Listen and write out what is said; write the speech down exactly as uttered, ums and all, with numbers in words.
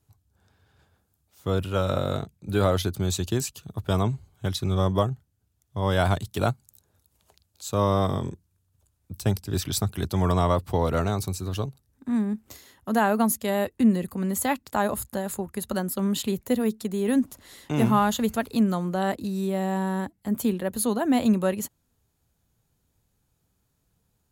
For uh, du har jo slitt mye psykisk opp igjennom, helt siden du var barn, og jeg har ikke det. Så tenkte vi skulle snakke litt om hvordan det er å være pårørende i en sånn situasjon. Mm. Og det er jo ganske underkommunisert. Det er jo ofte fokus på den som sliter, og ikke de rundt. Mm. Vi har så vidt vært innom det i uh, en tidligere episode med Ingeborg.